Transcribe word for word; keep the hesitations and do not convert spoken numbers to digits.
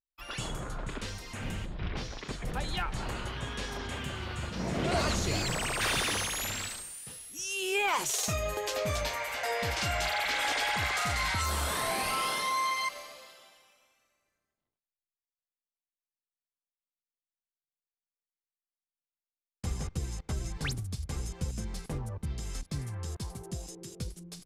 Hayya! Gotcha! Yes!